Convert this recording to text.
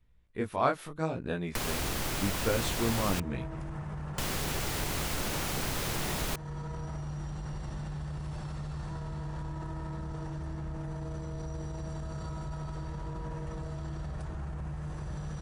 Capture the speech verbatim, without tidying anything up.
If I've forgotten anything, you'd best remind me.